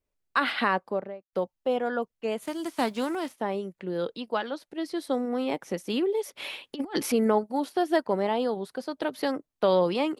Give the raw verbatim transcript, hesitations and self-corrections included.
Ajá, correcto, pero lo que es el desayuno está incluido. Igual los precios son muy accesibles. Igual, si no gustas de comer ahí o buscas otra opción, todo bien.